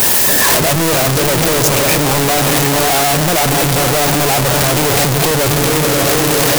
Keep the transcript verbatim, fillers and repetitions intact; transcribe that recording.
الأمير عبد اللطيف رحمه الله رحمه الله عبد العبد البراء بن العبد العبد